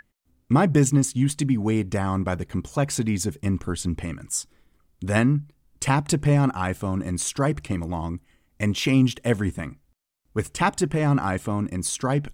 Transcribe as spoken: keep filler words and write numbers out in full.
My business used to be weighed down by the complexities of in-person payments. Then, Tap to Pay on iPhone and Stripe came along and changed everything. With Tap to Pay on iPhone and Stripe,